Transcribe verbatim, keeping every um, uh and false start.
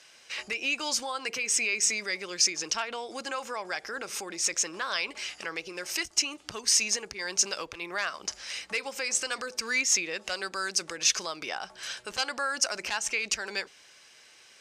The Eagles won the K C A C regular season title with an overall record of forty-six and nine and are making their fifteenth postseason appearance in the opening round. They will face the number three seeded Thunderbirds of British Columbia. The Thunderbirds are the Cascade Tournament